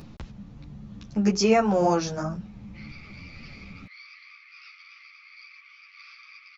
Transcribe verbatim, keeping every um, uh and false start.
где можно